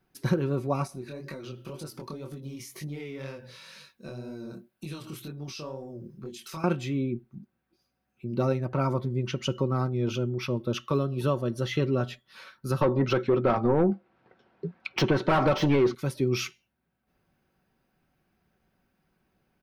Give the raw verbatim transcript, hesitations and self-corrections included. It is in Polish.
stary we własnych rękach, że proces pokojowy nie istnieje i w związku z tym muszą być twardzi. Im dalej na prawo, tym większe przekonanie, że muszą też kolonizować, zasiedlać zachodni brzeg Jordanu. Czy to jest prawda, czy nie, jest kwestią już